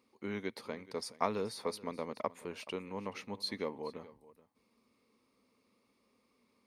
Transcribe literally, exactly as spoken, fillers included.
Öl getränkt, dass alles, was man damit abwischte, nur noch schmutziger wurde.